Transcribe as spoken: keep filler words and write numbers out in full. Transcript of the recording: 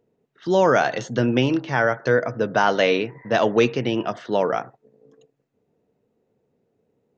Flora is the main character of the ballet The Awakening of Flora.